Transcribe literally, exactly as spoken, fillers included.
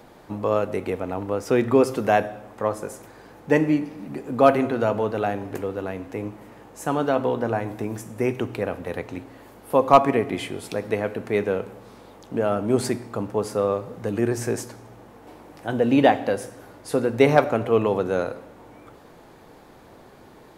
number, they gave a number. So it goes to that process. Then we got into the above the line, below the line thing. Some of the above the line things they took care of directly. For copyright issues, like they have to pay the uh, music composer, the lyricist and the lead actors, so that they have control over the